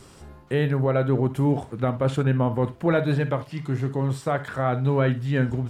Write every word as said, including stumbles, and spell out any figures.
Et nous voilà de retour dans Passionnément Vote pour la deuxième partie que je consacre à No I D, un groupe